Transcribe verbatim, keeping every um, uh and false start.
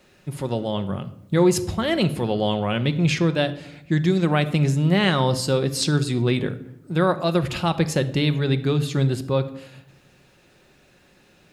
for the long run. You're always planning for the long run and making sure that you're doing the right things now so it serves you later. There are other topics that Dave really goes through in this book.